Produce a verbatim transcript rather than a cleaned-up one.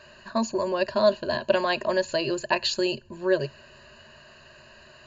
hustle and work hard for that. But I'm like, honestly, it was actually really